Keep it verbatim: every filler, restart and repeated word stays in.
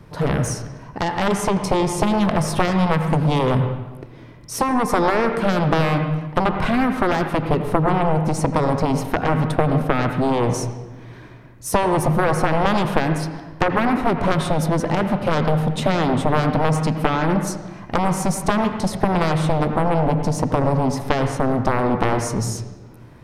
Thomas, our A C T Senior Australian of the Year. Sue was a loyal Canberran and a powerful advocate for women with disabilities for over twenty-five years. Sue was a voice on many fronts, but one of her passions was advocating for change around domestic violence and the systemic discrimination that women with disabilities face on a daily basis.